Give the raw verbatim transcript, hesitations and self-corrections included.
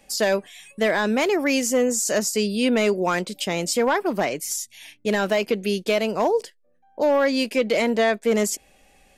So there are many reasons as to you may want to change your arrival dates. You know, they could be getting old, or you could end up in a